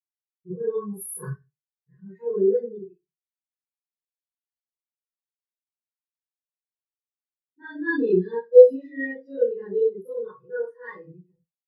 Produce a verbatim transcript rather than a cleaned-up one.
不会弄死啊，然后稍微嫩一点。那那你呢？尤其是就是你感觉你做哪一道菜，你